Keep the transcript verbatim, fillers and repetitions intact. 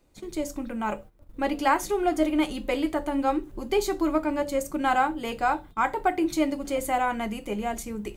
చేసుకుంటున్నారు. మరి class room లో జరిగిన ఈ పెళ్లి తతంగం ఉద్దేశపూర్వకంగా చేసుకున్నారా లేక ఆట పట్టించేందుకు చేశారా అన్నది తెలియాల్సి ఉంది.